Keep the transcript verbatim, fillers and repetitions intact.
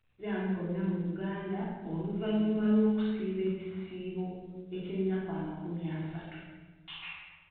era nga ffenna mu Uganda oluvannyuma lw'okusiiba ekisiibo eky'ennaku amakumi asatu.